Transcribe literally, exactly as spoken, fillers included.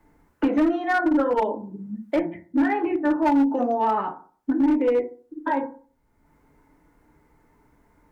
ディズニーランド、え、ないです、香港は。ないです。はい。